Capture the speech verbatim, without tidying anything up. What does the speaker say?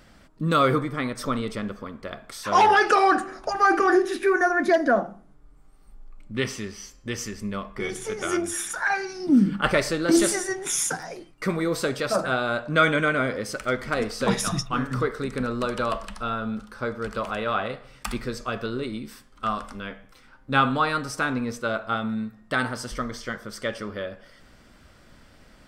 No, he'll be paying a twenty agenda point deck. So... Oh my god! Oh my god! He just drew another agenda. This is this is not good. This for is Dan. insane. Okay, so let's this just. This is insane. Can we also just? Uh, no, no, no, no. It's okay. So I'm quickly going to load up um, Cobra dot A I because I believe. Oh no. Now my understanding is that um, Dan has the strongest strength of schedule here.